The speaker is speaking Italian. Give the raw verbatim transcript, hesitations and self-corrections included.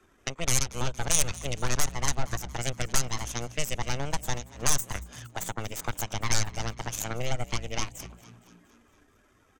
inquinanti molto prima, quindi buona parte della colpa, se per esempio il Banda lascia in crisi per le inondazioni, nostra. Questo come discorso generale, ovviamente poi ci sono mille dettagli diversi.